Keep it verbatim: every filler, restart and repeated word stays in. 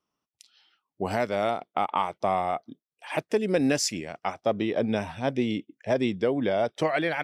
وهذا أعطى حتى لمن نسي، أعطى بأن هذه هذه دولة تعلن عن